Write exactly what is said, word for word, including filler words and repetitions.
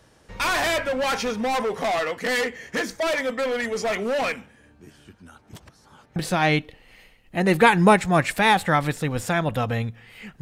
I had to watch his Marvel card, okay? His fighting ability was like one. This should not be website, and they've gotten much, much faster, obviously, with simuldubbing.